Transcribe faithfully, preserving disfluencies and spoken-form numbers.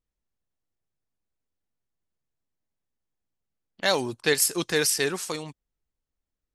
É, o, terce- o terceiro foi um